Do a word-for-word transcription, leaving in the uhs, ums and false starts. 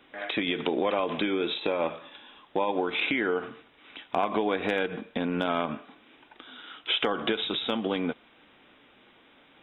to you, but what I'll do is uh, while we're here, I'll go ahead and uh, start disassembling the